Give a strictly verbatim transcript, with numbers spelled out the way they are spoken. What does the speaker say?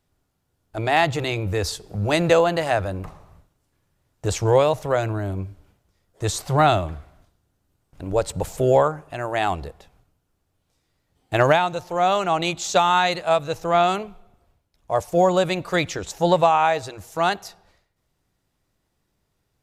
imagining this window into heaven, this royal throne room, this throne, and what's before and around it. And around the throne, on each side of the throne, are four living creatures full of eyes in front